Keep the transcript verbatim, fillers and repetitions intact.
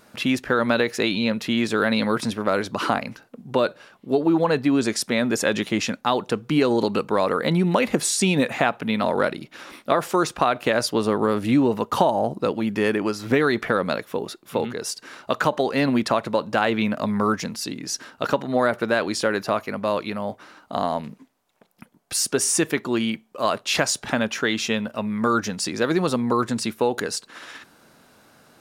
T's, paramedics, A E M Ts, or any emergency providers behind. But what we want to do is expand this education out to be a little bit broader. And you might have seen it happening already. Our first podcast was a review of a call that we did. It was very paramedic fo- focused. Mm-hmm. A couple in, we talked about diving emergencies. A couple more after that, we started talking about, you know, um, specifically uh, chest penetration emergencies. Everything was emergency focused.